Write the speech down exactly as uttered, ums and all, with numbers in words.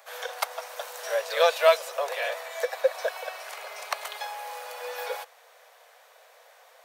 You got drugs? Okay.